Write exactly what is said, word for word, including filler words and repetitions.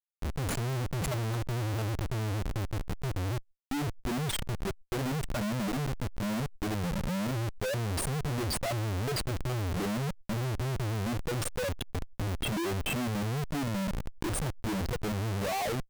Esse